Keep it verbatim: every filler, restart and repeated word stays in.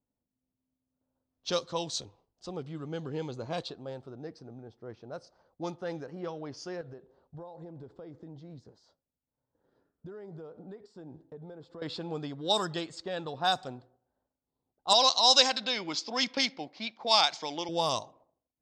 Chuck Colson. Some of you remember him as the hatchet man for the Nixon administration. That's one thing that he always said that brought him to faith in Jesus. During the Nixon administration, when the Watergate scandal happened, all, all they had to do was three people keep quiet for a little while.